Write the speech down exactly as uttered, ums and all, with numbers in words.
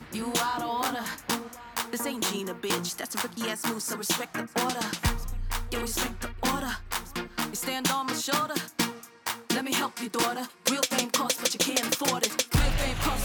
You out of order. This ain't Gina, bitch. That's a freaky ass move, so respect the order. Yeah, respect the order. You stand on my shoulder. Let me help you, daughter. Real fame costs, but you can't afford it. Real fame costs.